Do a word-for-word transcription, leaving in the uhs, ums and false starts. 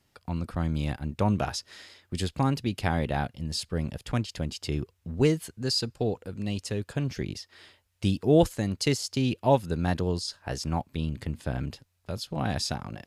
on the Crimea and Donbass, which was planned to be carried out in the spring of twenty twenty-two with the support of NATO countries. The authenticity of the medals has not been confirmed. That's why I sat on it.